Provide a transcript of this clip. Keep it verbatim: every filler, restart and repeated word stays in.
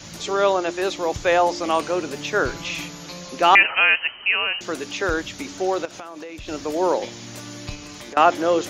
Israel, and if Israel fails, then I'll go to the church. God for the church before the foundation of the world. God knows